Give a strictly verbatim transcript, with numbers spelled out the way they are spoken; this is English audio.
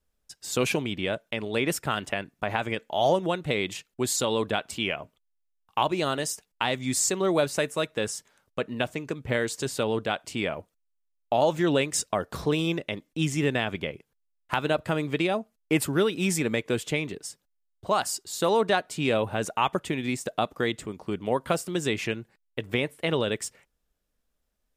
social media, and latest content by having it all in one page with solo dot to. I'll be honest, I have used similar websites like this, but nothing compares to solo dot to. All of your links are clean and easy to navigate. Have an upcoming video? It's really easy to make those changes. Plus, solo dot to has opportunities to upgrade to include more customization, advanced analytics,